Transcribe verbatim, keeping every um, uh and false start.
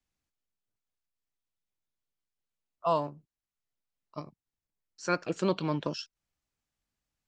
آه، آه، سنة ألفين وتمنتاشر.